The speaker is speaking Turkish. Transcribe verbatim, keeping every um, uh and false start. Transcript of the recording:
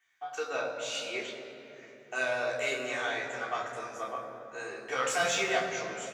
da bir şiir, eee, en nihayetine baktığın zaman. Eee, görsel şiir yapmış oluyorsun